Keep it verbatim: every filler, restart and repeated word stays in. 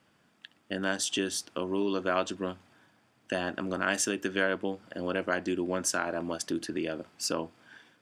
and that's just a rule of algebra that I'm going to isolate the variable, and whatever I do to one side I must do to the other. So